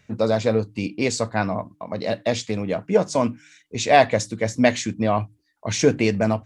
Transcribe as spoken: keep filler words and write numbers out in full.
utazás előtti éjszakán, a, vagy estén ugye a piacon, és elkezdtük ezt megsütni a, a sötétben, a